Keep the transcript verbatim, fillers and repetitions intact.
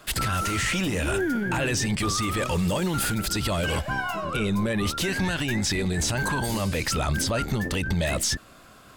K T Skilehrer. Alles inklusive um neunundfünfzig Euro. In Mönchkirchen, Mariensee und in Sankt Corona am Wechsel am zweiten und dritten März.